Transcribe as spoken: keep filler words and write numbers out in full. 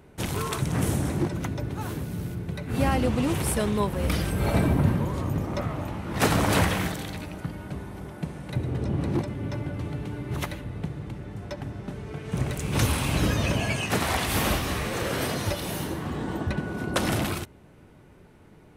Я люблю все новое.